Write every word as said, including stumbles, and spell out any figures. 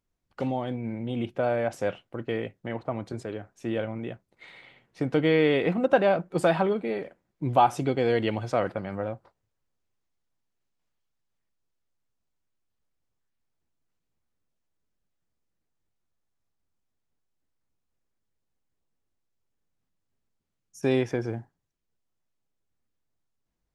como en mi lista de hacer, porque me gusta mucho, en serio, sí, algún día. Siento que es una tarea, o sea, es algo que básico que deberíamos de saber también, ¿verdad? Sí, sí, sí.